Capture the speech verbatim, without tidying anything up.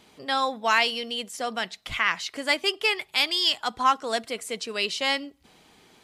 know why you need so much cash, because I think in any apocalyptic situation,